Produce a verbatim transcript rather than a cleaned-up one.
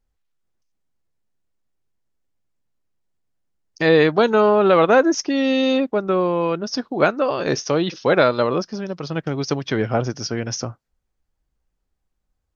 Eh, bueno, la verdad es que cuando no estoy jugando, estoy fuera. La verdad es que soy una persona que me gusta mucho viajar, si te soy honesto.